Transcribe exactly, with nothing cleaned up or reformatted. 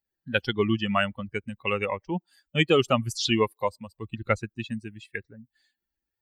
dlaczego ludzie mają konkretne kolory oczu. No i to już tam wystrzeliło w kosmos po kilkaset tysięcy wyświetleń.